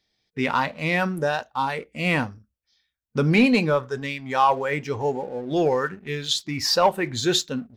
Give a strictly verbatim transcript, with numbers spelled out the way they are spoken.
The I am that I am. The meaning of the name Yahweh, Jehovah, or Lord is the self-existent